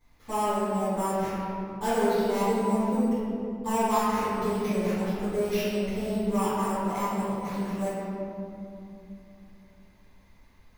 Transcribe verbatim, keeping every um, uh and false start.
Following their motion, others spotted movement, high rocks and ditches as predation and pain brought out the animal instincts.